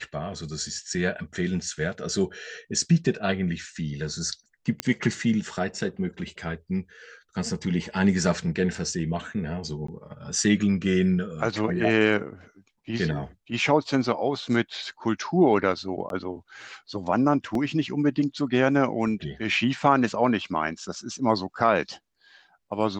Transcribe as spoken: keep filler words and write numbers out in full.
Also das ist sehr empfehlenswert. Also es bietet eigentlich viel. Also es gibt wirklich viele Freizeitmöglichkeiten. Du kannst natürlich einiges auf dem Genfersee machen, ja, so äh, segeln gehen. Äh, also äh, wie, genau. wie schaut es denn so aus mit Kultur oder so? Also so wandern tue ich nicht unbedingt so gerne und okay. Skifahren ist auch nicht meins. Das ist immer so kalt. Aber so